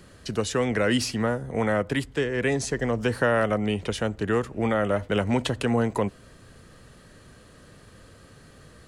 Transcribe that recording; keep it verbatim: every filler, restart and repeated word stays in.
Situación gravísima, una triste herencia que nos deja la administración anterior, una de las, de las muchas que hemos encontrado.